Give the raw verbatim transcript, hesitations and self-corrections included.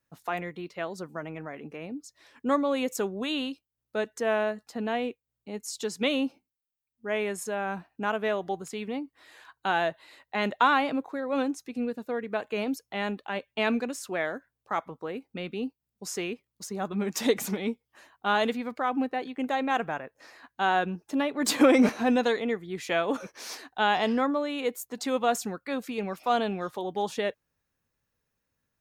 the finer details of running and writing games. Normally it's a we, but uh, tonight it's just me. Ray is uh, not available this evening. Uh, and I am a queer woman speaking with authority about games, and I am going to swear, probably, maybe. We'll see. We'll see how the mood takes me. Uh, and if you have a problem with that, you can die mad about it. Um, tonight we're doing another interview show. Uh, and normally it's the two of us, and we're goofy, and we're fun, and we're full of bullshit.